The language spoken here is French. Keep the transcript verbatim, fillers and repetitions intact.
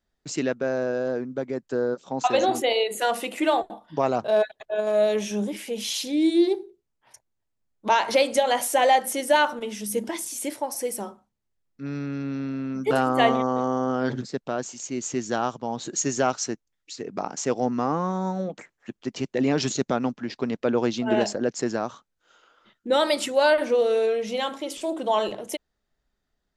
C'est la ba- une baguette euh, Ah ben française, non, non? c'est c'est un féculent. Voilà. Euh, euh, je réfléchis. Bah, j'allais dire la salade César, mais je sais pas si c'est français ça. Hmm, Peut-être italien. ben, je ne sais pas si c'est César. Bon, C- César, c'est c'est bah, c'est romain, c'est peut-être italien, je ne sais pas non plus. Je connais pas l'origine de la Ouais. salade César. Non, mais tu vois, je- j'ai l'impression que dans, l- tu sais,